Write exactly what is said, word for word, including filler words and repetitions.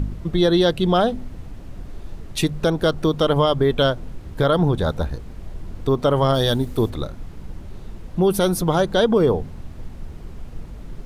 पियरिया की माए, छित्तन का तोतरवा बेटा गर्म हो जाता है। तोतरवा यानी तोतला। मुँह संस भाई कै बोयो?